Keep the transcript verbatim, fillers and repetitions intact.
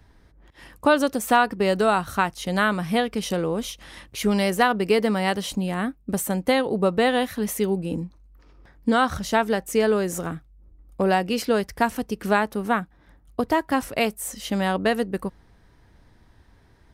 כל זאת עשה רק בידו האחת, שנעה מהר כשלוש, כשהוא נעזר בגדם היד השנייה, בסנטר ובברך לסירוגין. נוח חשב להציע לו עזרה, או להגיש לו את כף התקווה הטובה, אותה כף עץ שמערבבת בכוח.